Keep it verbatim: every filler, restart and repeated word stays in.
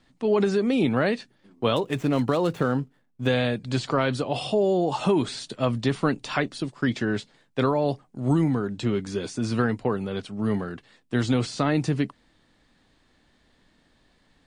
But what does it mean, right? Well, it's an umbrella term that describes a whole host of different types of creatures that are all rumored to exist. This is very important that it's rumored. There's no scientific